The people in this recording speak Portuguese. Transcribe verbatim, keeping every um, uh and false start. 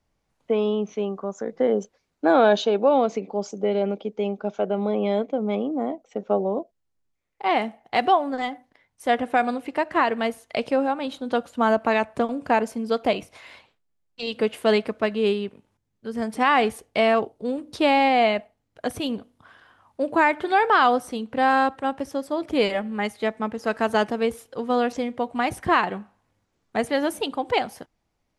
Sim, sim, com certeza. Não, eu achei bom, assim, considerando que tem o café da manhã também, né? Que você falou. É, é bom, né? De certa forma não fica caro, mas é que eu realmente não tô acostumada a pagar tão caro assim nos hotéis. E que eu te falei que eu paguei duzentos reais, é um que é, assim, um quarto normal, assim, pra, pra uma pessoa solteira. Mas já pra uma pessoa casada, talvez o valor seja um pouco mais caro. Mas mesmo assim, compensa.